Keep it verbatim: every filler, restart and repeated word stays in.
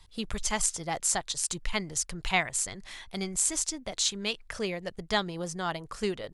He protested at such a stupendous comparison, and insisted that she make clear that the dummy was not included.